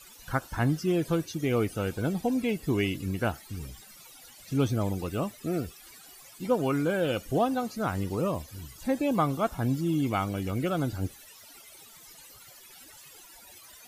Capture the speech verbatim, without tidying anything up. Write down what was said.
각 단지에 설치되어 있어야 되는 홈 게이트웨이입니다. 음. 질럿이 나오는 거죠. 음. 이건 원래 보안 장치는 아니고요. 음. 세대망과 단지망을 연결하는 장치.